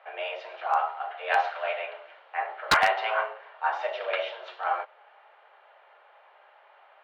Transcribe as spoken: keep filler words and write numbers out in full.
amazing job of de-escalating and preventing uh, situations from